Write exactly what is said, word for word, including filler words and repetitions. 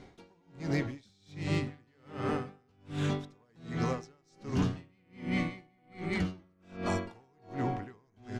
исполнены бессилия, в твои глаза струил огонь влюбленных